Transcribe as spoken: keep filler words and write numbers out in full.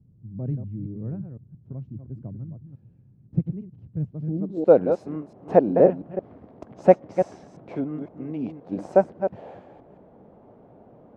bare gjør det, for da slipper skammen. Teknikk, prestasjon, størrelsen teller. Sex, kun nytelse.